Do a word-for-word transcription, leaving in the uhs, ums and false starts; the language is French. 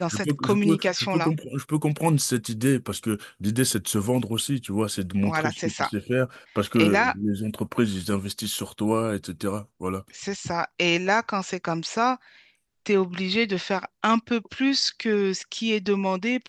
dans Je peux, cette je peux, je peux, communication-là. compre- je peux comprendre cette idée parce que l'idée, c'est de se vendre aussi, tu vois, c'est de montrer Voilà, ce que c'est tu ça. sais faire parce Et que là, les entreprises, ils investissent sur toi, et cetera. Voilà. c'est ça. Et là, quand c'est comme ça, tu es obligé de faire un peu plus que ce qui est demandé